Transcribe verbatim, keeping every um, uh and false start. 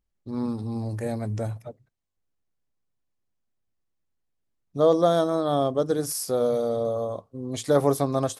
امم جامد ده. لا والله، يعني انا بدرس، آه، مش لاقي فرصه ان انا